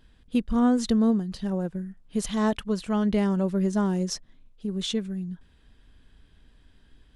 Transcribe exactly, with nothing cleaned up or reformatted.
He paused a moment, however. His hat was drawn down over his eyes. He was shivering.